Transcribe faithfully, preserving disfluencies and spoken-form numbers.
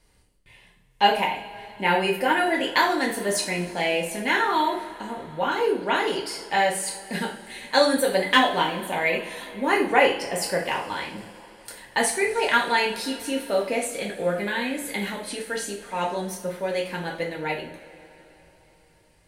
Okay, now we've gone over the elements of a screenplay, so now, uh, why write a, elements of an outline, sorry, why write a script outline? A screenplay outline keeps you focused and organized and helps you foresee problems before they come up in the writing